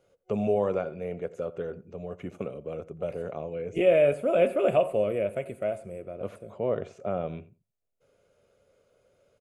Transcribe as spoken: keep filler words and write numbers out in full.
the more that name gets out there, the more people know about it, the better always. Yeah, it's really, it's really helpful. Yeah, thank you for asking me about it. Of too. course. Um,